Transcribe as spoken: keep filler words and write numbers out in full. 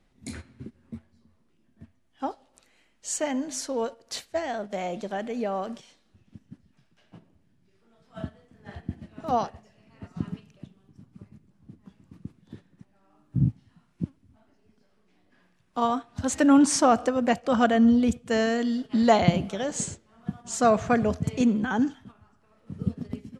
Ja. Sen så tvärvägrade jag. Ja. Ja, fast det någon sa att det var bättre att ha den lite lägre, sa Charlotte innan.